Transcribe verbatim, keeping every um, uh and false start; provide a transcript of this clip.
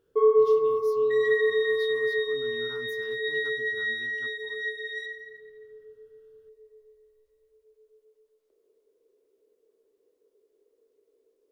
I cinesi in Giappone sono la seconda minoranza etnica più grande del Giappone.